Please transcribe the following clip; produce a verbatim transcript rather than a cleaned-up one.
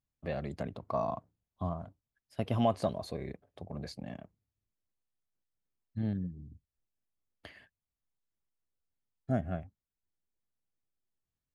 で歩いたりとか、はい。最近ハマってたのはそういうところですね。うん。はいはい。